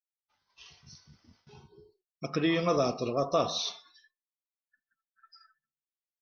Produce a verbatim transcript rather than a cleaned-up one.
Aql-iyi ad ɛeṭṭleɣ aṭas.